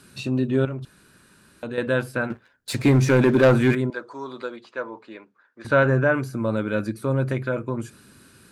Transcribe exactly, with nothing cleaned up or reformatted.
Şimdi diyorum ki müsaade edersen çıkayım şöyle biraz yürüyeyim de Kuğulu'da bir kitap okuyayım. Müsaade eder misin bana birazcık? Sonra tekrar konuş.